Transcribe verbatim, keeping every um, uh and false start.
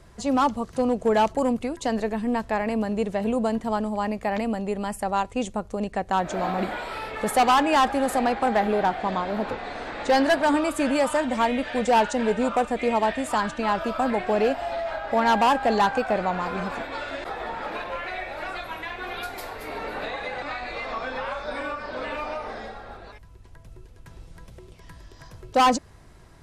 માં ભક્તોનું ઘોડાપુર ઉમટ્યું। ચંદ્રગ્રહણના કારણે મંદિર વહેલું બંધ થવાનું હોવાને કારણે મંદિરમાં સવારથી જ ભક્તોની કતાર જોવા મળી તો સવારની આરતીનો સમય પણ વહેલો રાખવામાં આવ્યો હતો। ચંદ્રગ્રહણની સીધી અસર ધાર્મિક પૂજા અર્ચન વિધિ ઉપર થતી હોવાથી સાંજની આરતી પણ બપોરે પોણા બાર કલાકે કરવામાં આવી હતી। તો આજે